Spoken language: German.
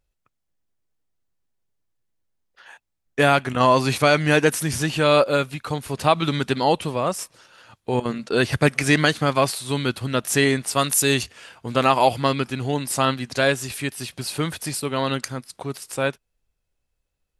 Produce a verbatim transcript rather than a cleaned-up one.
Ja, genau. Also ich war mir halt jetzt nicht sicher, äh, wie komfortabel du mit dem Auto warst. Und äh, ich habe halt gesehen, manchmal warst du so mit hundertzehn, zwanzig und danach auch mal mit den hohen Zahlen wie dreißig, vierzig bis fünfzig sogar mal eine ganz kurze Zeit.